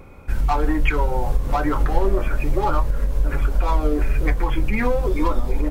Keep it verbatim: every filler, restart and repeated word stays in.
haber hecho varios podios, así que bueno, el resultado es, es positivo y bueno,